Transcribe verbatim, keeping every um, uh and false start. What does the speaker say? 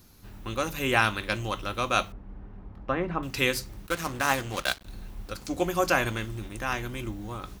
มันก็พยายามเหมือนกันหมดแล้วก็แบบตอนให้ทำเทสก็ทำได้กันหมดอะแต่กูก็ไม่เข้าใจทำไมมันถึงไม่ได้ก็ไม่รู้อะ